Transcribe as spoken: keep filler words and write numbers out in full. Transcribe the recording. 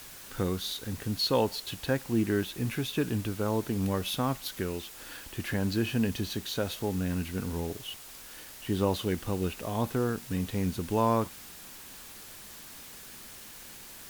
posts and consults to tech leaders interested in developing more soft skills to transition into successful management roles. She is also a published author, maintains a blog,